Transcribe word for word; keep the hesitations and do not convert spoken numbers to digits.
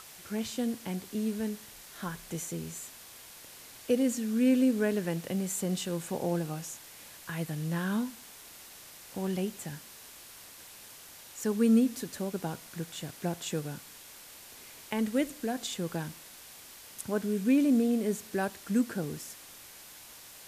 depression, and even heart disease. It is really relevant and essential for all of us, either now or later. So we need to talk about blood sugar. And with blood sugar, what we really mean is blood glucose.